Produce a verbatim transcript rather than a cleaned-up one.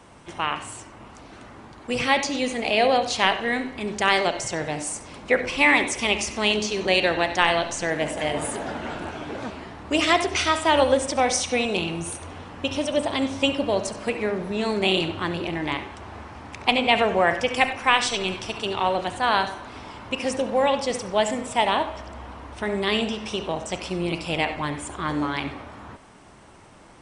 class. We had to use an A O L chat room and dial-up service. Your parents can explain to you later what dial-up service is. We had to pass out a list of our screen names because it was unthinkable to put your real name on the internet. And it never worked. It kept crashing and kicking all of us off because the world just wasn't set up for ninety people to communicate at once online.